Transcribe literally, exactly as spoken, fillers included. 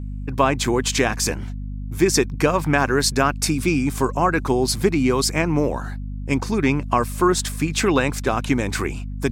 by George Jackson. Visit gov matters dot t v for articles, videos, and more, including our first feature-length documentary, The